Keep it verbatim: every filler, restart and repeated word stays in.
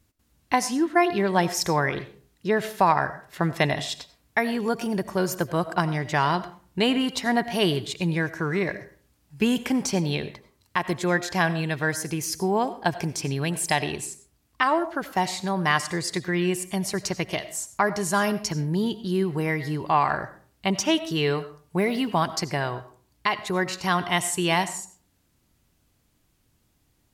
As you write your life story, you're far from finished. Are you looking to close the book on your job? Maybe turn a page in your career? Be continued at the Georgetown University School of Continuing Studies. Our professional master's degrees and certificates are designed to meet you where you are and take you where you want to go. At Georgetown S C S,